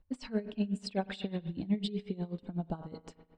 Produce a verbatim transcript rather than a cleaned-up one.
This hurricane structure of the energy field from above it